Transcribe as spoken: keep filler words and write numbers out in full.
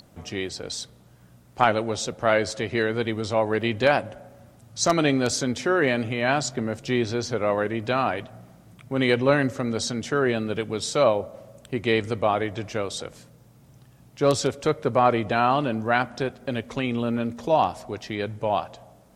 Jesus. Pilate was surprised to hear that he was already dead. Summoning the centurion, he asked him if Jesus had already died. When he had learned from the centurion that it was so, he gave the body to Joseph. Joseph took the body down and wrapped it in a clean linen cloth which he had bought.